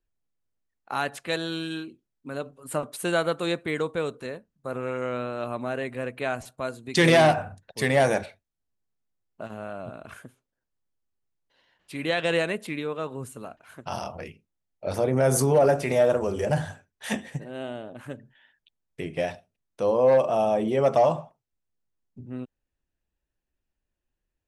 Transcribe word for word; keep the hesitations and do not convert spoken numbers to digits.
आजकल मतलब सबसे ज्यादा तो ये पेड़ों पे होते हैं, पर हमारे घर के आसपास भी चिड़िया, कई होते हैं। चिड़ियाघर। आ, चिड़ियाघर यानी चिड़ियों का घोंसला। हाँ भाई, सॉरी मैं जू वाला चिड़ियाघर बोल दिया ना। हाँ। ठीक है। तो आ, ये बताओ, हम्म,